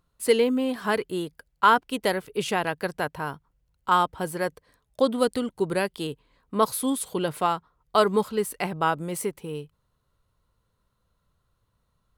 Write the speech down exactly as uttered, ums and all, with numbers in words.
सिले में हर एक आपकी तरफ इशारा करता था आप हज़रत क़ुदवतुल कुब्रा के मख़सूस ख़ुलफ़ा और मुख़लिस अहबाब में से थे।